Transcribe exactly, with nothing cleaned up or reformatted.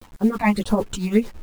I'm not going to talk to you.